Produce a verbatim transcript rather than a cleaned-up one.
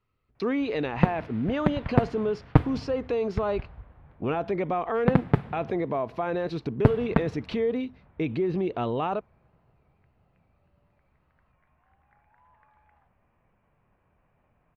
Three and a half million customers who say things like, when I think about earning, I think about financial stability and security. It gives me a lot of